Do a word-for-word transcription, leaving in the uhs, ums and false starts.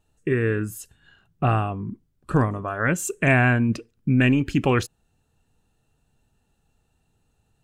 is um, coronavirus, and many people are